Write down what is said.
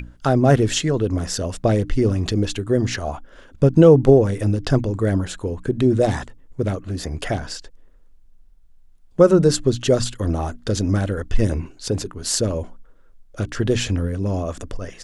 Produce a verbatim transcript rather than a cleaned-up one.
I might have shielded myself by appealing to Mister Grimshaw, but no boy in the Temple Grammar School could do that without losing caste. Whether this was just or not doesn't matter a pin, since it was so, a traditionary law of the place.